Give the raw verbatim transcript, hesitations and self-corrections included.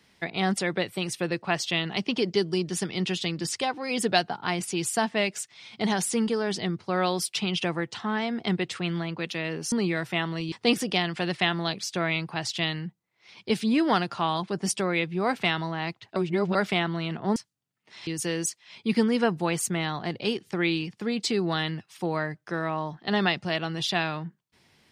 answer, but thanks for the question. I think it did lead to some interesting discoveries about the I C suffix and how singulars and plurals changed over time and between languages. Only your family. Thanks again for the Familect story in question. If you want to call with the story of your Familect or your family and only uses, you can leave a voicemail at eight three, three two one, four, girl, and I might play it on the show.